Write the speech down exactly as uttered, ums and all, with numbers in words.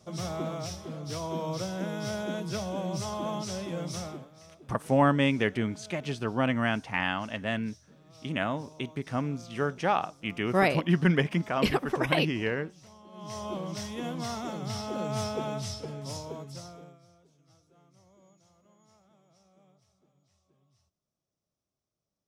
Performing, they're doing sketches, they're running around town, and then, you know, it becomes your job. You do it right. for twenty, you've been making comedy yeah, for twenty right. years.